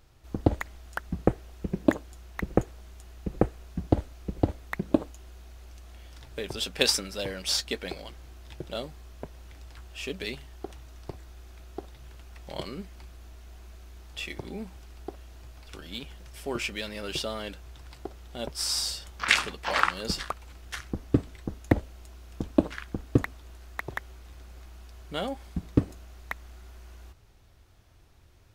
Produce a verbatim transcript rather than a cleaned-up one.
Wait, if there's a pistons there, I'm skipping one. No? Should be. One, two, three, four should be on the other side. That's, that's where the problem is. No?